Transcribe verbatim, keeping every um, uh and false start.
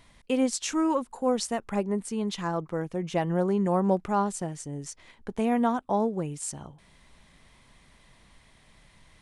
It is true, of course, that pregnancy and childbirth are generally normal processes, but they are not always so.